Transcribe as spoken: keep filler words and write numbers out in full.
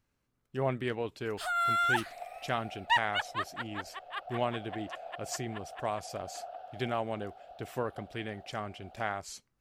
You want to be able to complete challenging tasks with ease. You want it to be a seamless process. You do not want to defer completing challenging tasks.